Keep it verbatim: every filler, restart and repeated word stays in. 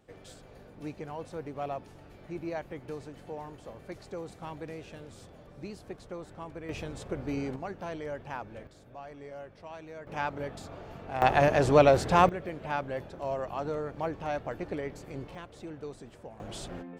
We can also develop pediatric dosage forms or fixed dose combinations. These fixed dose combinations could be multi-layer tablets, bi-layer, tri-layer tablets, uh, as well as tablet in tablet or other multi-particulates in capsule dosage forms.